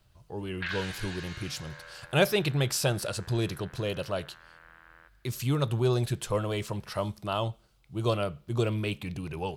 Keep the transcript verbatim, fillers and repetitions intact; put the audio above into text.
or we're going through with impeachment. And I think it makes sense as a political play that, like, if you're not willing to turn away from Trump now, we're gonna we're gonna make you do the vote.